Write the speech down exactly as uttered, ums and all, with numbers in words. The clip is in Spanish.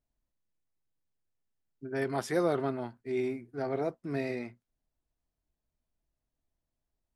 Demasiado, hermano. Y la verdad me,